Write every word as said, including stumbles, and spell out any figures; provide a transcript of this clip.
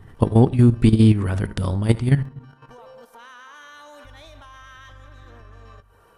But won't you be rather dull, my dear?